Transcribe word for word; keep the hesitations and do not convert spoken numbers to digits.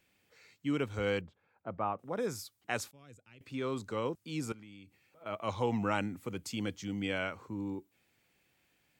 You would have heard about what is, as far as I P Os go, easily a, a home run for the team at Jumia, who